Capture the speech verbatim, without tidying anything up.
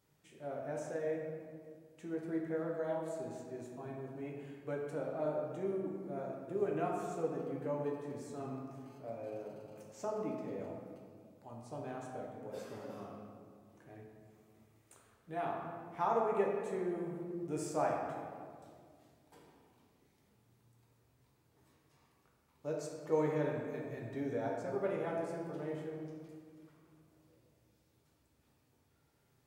uh, essay, two or three paragraphs is, is fine with me, but uh, uh, do, uh, do enough so that you go into some, uh, some detail on some aspect of what's going on. Okay? Now, how do we get to the site? Let's go ahead and, and, and do that. Does everybody have this information?